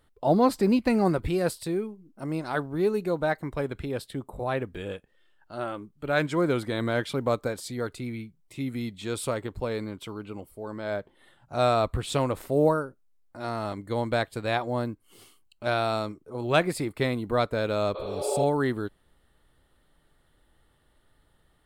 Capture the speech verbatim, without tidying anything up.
almost anything on the P S two. I mean, I really go back and play the P S two quite a bit. Um, but I enjoy those games. I actually bought that C R T V just so I could play in its original format. Uh, Persona four, um, going back to that one. Um, Legacy of Kain, you brought that up. Uh, Soul Reaver.